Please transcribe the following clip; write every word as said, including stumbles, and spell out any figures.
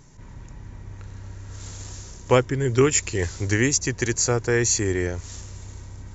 папины дочки двести тридцатая серия